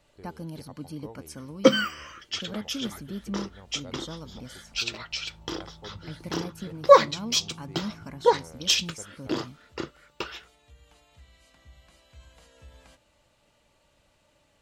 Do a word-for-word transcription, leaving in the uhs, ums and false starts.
так и не разбудили поцелуем, превратилась в ведьму и убежала в лес. Альтернативный финал одной хорошо известной истории.